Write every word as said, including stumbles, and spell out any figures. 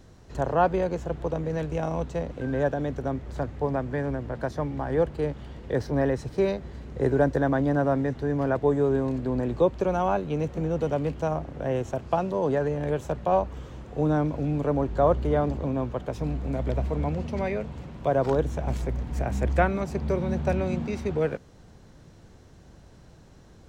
Esa rápida que zarpó también el día de anoche, inmediatamente zarpó también una embarcación mayor que es un L S G. Eh, durante la mañana también tuvimos el apoyo de un, de un helicóptero naval y en este minuto también está eh, zarpando, o ya deben haber zarpado, una, un remolcador que lleva una embarcación, una plataforma mucho mayor para poder acercarnos al sector donde están los indicios y poder